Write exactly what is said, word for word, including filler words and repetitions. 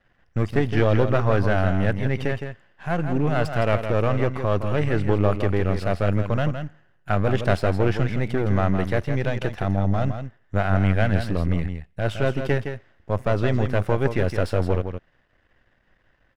نکته جالب و حائز اهمیت اینه که هر گروه از طرفداران یا کادرهای حزب الله که به ایران سفر میکنن اولش تصورشون اینه که به مملکتی میرن که تماماً و عمیقاً اسلامیه، در صورتی که با فضای متفاوتی از تصور